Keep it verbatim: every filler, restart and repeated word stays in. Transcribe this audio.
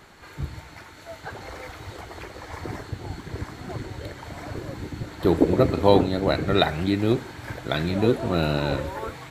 Chuột cũng rất là khôn nha các bạn, nó lặn dưới nước, lặn dưới nước mà